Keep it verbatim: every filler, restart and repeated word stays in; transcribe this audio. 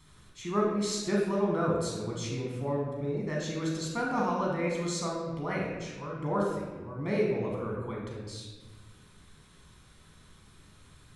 She wrote me stiff little notes in which she informed me that she was to spend the holidays with some Blanche or Dorothy or Mabel of her acquaintance.